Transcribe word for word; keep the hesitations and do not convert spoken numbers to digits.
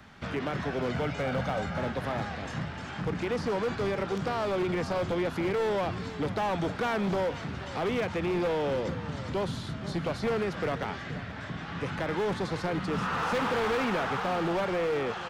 que marcó como el golpe de knockout para Antofagasta. Porque en ese momento había repuntado, había ingresado Tobías Figueroa, lo estaban buscando, había tenido dos situaciones, pero acá descargó Sosa Sánchez, centro de Medina, que estaba en lugar de